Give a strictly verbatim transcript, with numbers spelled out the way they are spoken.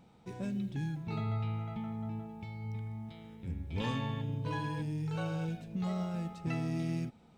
and do, and one day at my table